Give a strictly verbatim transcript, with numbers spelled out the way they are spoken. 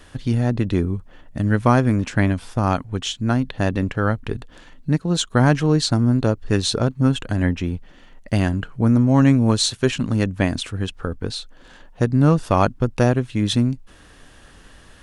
what he had to do, and reviving the train of thought which night had interrupted, Nicholas gradually summoned up his utmost energy, and, when the morning was sufficiently advanced for his purpose, had no thought but that of using